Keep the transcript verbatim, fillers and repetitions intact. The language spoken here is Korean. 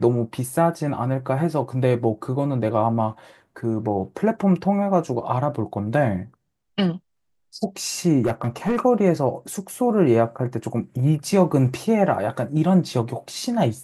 너무 비싸진 않을까 해서, 근데 뭐 그거는 내가 아마 그 뭐 플랫폼 통해 가지고 알아볼 건데, 응. 혹시 약간 캘거리에서 숙소를 예약할 때 조금 이 지역은 피해라, 약간 이런 지역이 혹시나 있,